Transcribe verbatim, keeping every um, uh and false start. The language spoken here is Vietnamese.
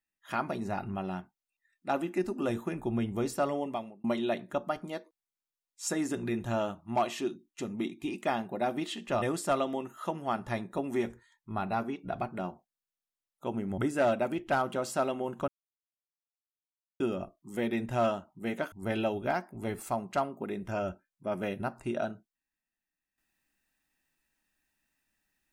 khá mạnh dạn mà làm. David kết thúc lời khuyên của mình với Salomon bằng một mệnh lệnh cấp bách nhất. Xây dựng đền thờ, mọi sự chuẩn bị kỹ càng của David sẽ trở nếu Salomon không hoàn thành công việc mà David đã bắt đầu. Câu mười một. Bây giờ David trao cho Salomon con cửa về đền thờ, về các về lầu gác, về phòng trong của đền thờ và về nắp thi ân.